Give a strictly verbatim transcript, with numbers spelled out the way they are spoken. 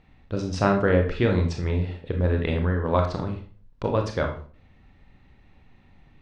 Doesn't sound very appealing to me, admitted Amory reluctantly, but let's go.